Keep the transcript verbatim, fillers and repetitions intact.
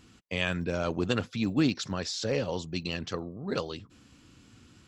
And uh, within a few weeks, my sales began to really